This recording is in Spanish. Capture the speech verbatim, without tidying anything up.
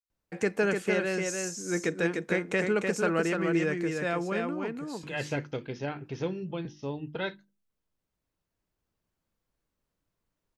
¿A qué te refieres? ¿De que te, que te, ¿Qué es lo que salvaría mi vida? ¿Que sea bueno? bueno o que... Exacto, que sea, que sea un buen soundtrack.